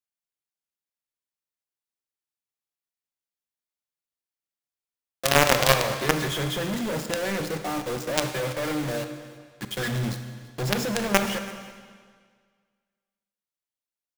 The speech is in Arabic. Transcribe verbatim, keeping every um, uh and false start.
اه اه فهمتك. تشاينيز اسيويه بصفه عامه، بس اه هي فعلا تشاينيز. بس انا صدقني ما اعرفش.